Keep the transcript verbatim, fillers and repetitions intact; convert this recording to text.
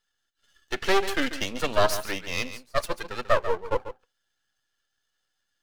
They played two teams and lost three games. That's what they did at that World Cup.